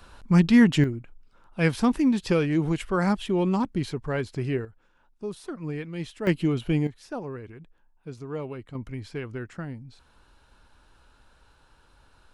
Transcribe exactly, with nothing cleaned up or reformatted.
My dear Jude, I have something to tell you which perhaps you will not be surprised to hear, though certainly it may strike you as being accelerated, as the railway companies say of their trains.